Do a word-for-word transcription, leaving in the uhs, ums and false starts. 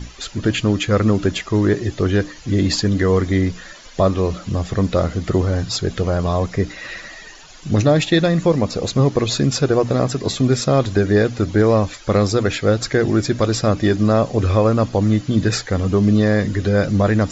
Skutečnou černou tečkou je i to, že její syn Georgij padl na frontách druhé světové války. Možná ještě jedna informace. osmého prosince devatenáct set osmdesát devět byla v Praze ve Švédské ulici padesát jedna odhalena pamětní deska na domě, kde Marina